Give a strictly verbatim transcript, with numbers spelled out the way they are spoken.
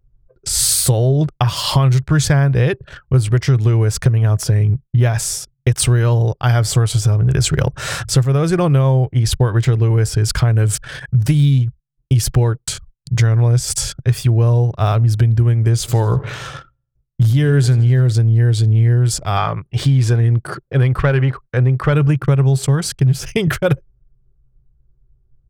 sold a hundred percent it was Richard Lewis coming out saying, yes, it's real. I have sources telling me that it's real. So for those who don't know eSport, Richard Lewis is kind of the eSport journalist, if you will. Um, he's been doing this for years and years and years and years. Um, he's an inc- an incredibly an incredibly credible source. Can you say incredible?